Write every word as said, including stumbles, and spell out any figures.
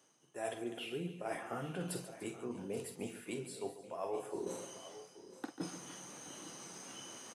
That victory by hundreds of people makes me feel so powerful.